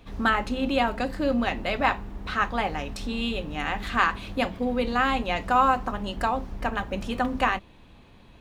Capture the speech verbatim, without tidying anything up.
มาที่เดียวก็คือเหมือนได้แบบพักหลายๆที่อย่างเงี้ยค่ะอย่างพูลวิลล่าอย่างเงี้ยก็ตอนนี้ก็กำลังเป็นที่ต้องการ